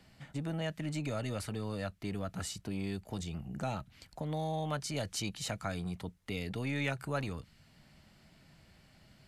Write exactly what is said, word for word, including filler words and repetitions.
自分のやってる事業あるいはそれをやっている私という個人がこの町や地域社会にとってどういう役割を